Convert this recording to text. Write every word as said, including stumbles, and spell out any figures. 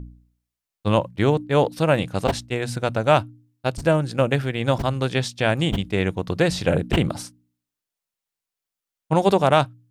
その両手を空にかざしている姿が、タッチダウン時のレフェリーのハンドジェスチャーに似ていることで知られています。このことから、